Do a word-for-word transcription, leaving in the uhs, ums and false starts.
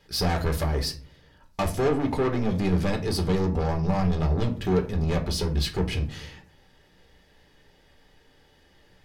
sacrifice. A full recording of the event is available online, and I'll link to it in the episode description.